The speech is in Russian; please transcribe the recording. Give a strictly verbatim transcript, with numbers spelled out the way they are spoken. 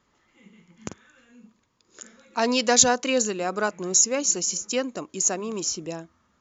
они даже отрезали обратную связь с ассистентом и самими себя